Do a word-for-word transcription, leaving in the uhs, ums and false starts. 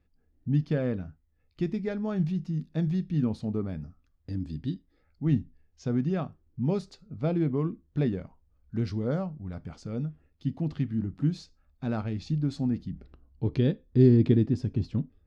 Michael, qui est également M V P, M V P dans son domaine. M V P? Oui, ça veut dire Most Valuable Player, le joueur ou la personne qui contribue le plus à la réussite de son équipe. Ok, et quelle était sa question?